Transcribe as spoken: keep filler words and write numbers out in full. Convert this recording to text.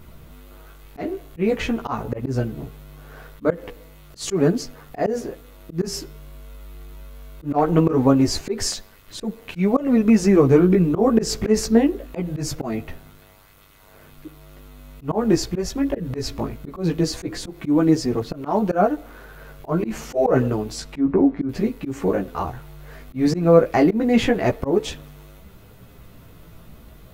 and reaction R, that is unknown. But students, as this node number one is fixed, so Q one will be zero. There will be no displacement at this point. No displacement at this point because it is fixed. So Q one is zero. So now there are only four unknowns: Q two, Q three, Q four and R. Using our elimination approach,